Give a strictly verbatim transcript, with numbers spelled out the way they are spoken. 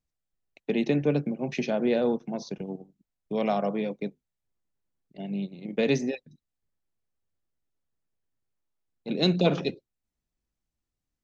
الفريقين دولت ملهمش شعبية أوي في مصر والدول العربية وكده. يعني باريس دي، الإنتر